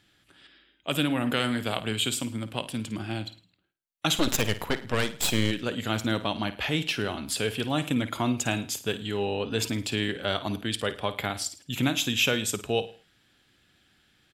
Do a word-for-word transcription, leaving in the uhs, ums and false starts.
I don't know where I'm going with that, but it was just something that popped into my head. I just want to take a quick break to let you guys know about my Patreon. So if you're liking the content that you're listening to uh, on the Booze Break podcast, you can actually show your support